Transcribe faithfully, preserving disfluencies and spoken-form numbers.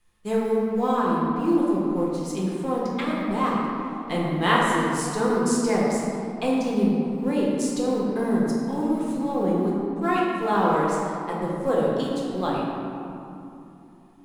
There were wide, beautiful porches in front and back, and massive stone steps ending in great stone urns overflowing with bright flowers at the foot of each flight.